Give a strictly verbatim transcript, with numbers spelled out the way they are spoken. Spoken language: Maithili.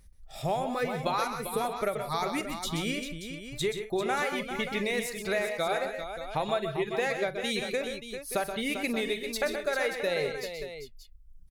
हम एहि बात सँ प्रभावित छी जे कोना ई फिटनेस ट्रैकर हमर हृदय गतिक सटीक निरीक्षण करैत अछि।